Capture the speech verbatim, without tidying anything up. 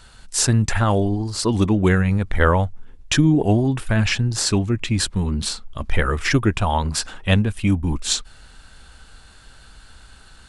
some towels, a little wearing apparel, two old-fashioned silver teaspoons, a pair of sugar tongs, and a few boots.